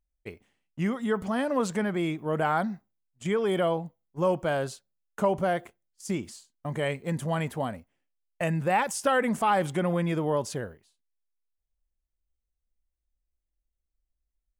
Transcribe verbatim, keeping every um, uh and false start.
You, your plan was going to be Rodon, Giolito, Lopez, Kopech, Cease, okay, in twenty twenty. And that starting five is going to win you the World Series.